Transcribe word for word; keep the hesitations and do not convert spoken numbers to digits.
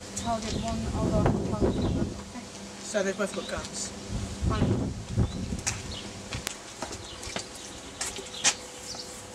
Target one other target. Okay. So they've both got guns? Fine.